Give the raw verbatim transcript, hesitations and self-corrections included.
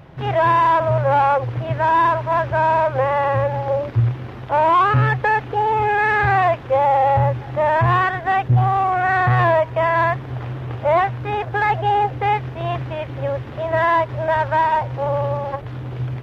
Királulam, kíván hazamenni, adok én neked, szerzek én neked, ez szép legényt, ez szép ifjút, kinek nevetni.